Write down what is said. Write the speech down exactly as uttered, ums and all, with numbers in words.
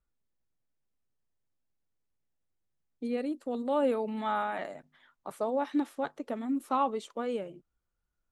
يا ريت والله. هما اصل هو احنا في وقت كمان صعب شوية يعني.